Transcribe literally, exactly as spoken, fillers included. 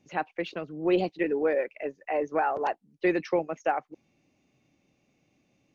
health professionals, we have to do the work as, as well, like do the trauma stuff.